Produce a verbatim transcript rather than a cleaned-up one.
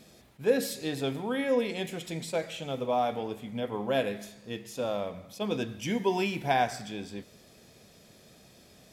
This is a really interesting section of the Bible if you've never read it. It's uh, some of the Jubilee passages.